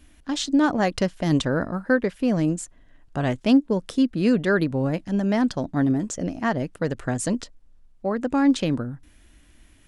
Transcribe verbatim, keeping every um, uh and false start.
I should not like to offend her or hurt her feelings, but I think we'll keep you, Dirty Boy, and the mantel ornaments in the attic for the present, or the barn chamber."